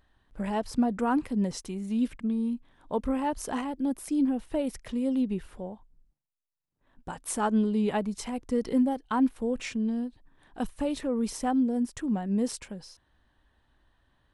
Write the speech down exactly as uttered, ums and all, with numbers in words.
Perhaps my drunkenness deceived me, or perhaps I had not seen her face clearly before. But suddenly I detected in that unfortunate a fatal resemblance to my mistress.